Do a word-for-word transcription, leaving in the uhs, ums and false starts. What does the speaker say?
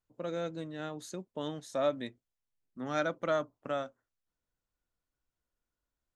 para ganhar o seu pão, sabe? Não era para para